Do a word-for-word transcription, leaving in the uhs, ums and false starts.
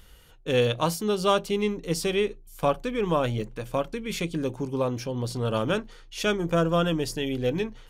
Ee, aslında Zati'nin eseri farklı bir mahiyette, farklı bir şekilde kurgulanmış olmasına rağmen Şem-i Pervane mesnevilerinin